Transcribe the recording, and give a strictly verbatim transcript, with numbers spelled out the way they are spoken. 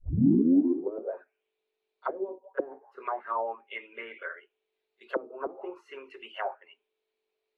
I walked back to my home in Maybury because nothing seemed to be happening.